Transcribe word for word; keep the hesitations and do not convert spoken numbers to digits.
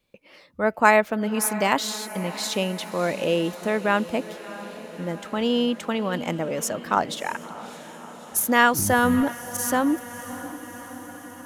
We're acquired from the Houston Dash in exchange for a third-round pick in the twenty twenty-one N W S L College Draft. So now some some